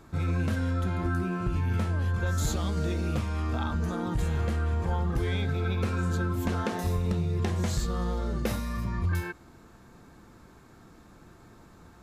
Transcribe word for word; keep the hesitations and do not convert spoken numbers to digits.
To believe that someday I'm not on wings and fly to the sun.